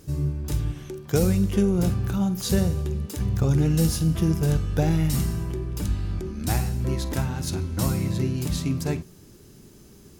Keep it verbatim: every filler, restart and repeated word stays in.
Going to a concert, gonna listen to the band. Man, these cars are noisy, seems like